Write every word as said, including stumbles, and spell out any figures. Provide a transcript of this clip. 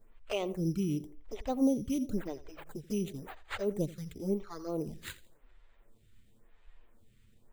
And, indeed, his government did present these two phases, so different and inharmonious.